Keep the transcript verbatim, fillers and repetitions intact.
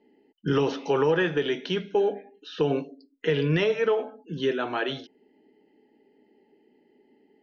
Los colores del equipo son el negro y el amarillo.